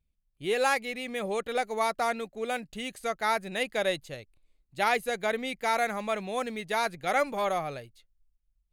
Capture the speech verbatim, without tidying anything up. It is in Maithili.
येलागिरीमे होटलक वातानुकूलन ठीकसँ काज नहि करैत छैक जाहिसँ गर्मीक कारण हमर मोन मिजाज गरम भऽ रहल अछि।